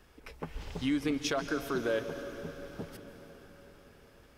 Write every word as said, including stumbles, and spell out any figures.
Using Chucker for the